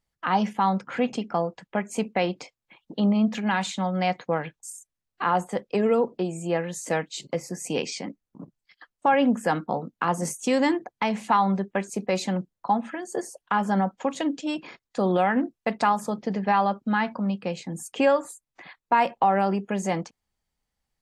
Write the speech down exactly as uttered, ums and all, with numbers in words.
I found critical to participate in international networks as the Euro-Asia Research Association. For example, as a student, I found the participation in conferences as an opportunity to learn, but also to develop my communication skills by orally presenting.